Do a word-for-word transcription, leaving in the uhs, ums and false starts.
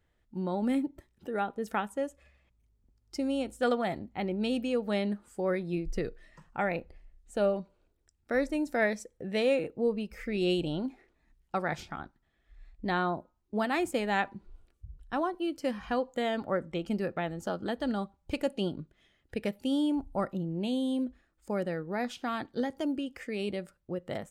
moment throughout this process, to me, it's still a win. And it may be a win for you too. All right. So first things first, they will be creating a restaurant. Now, when I say that, I want you to help them, or if they can do it by themselves, let them know, pick a theme. Pick a theme or a name for their restaurant. Let them be creative with this.